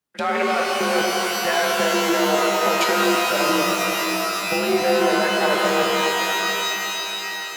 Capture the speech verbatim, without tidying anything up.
talking about you know, death and you know our cultures and believing and that kind of thing.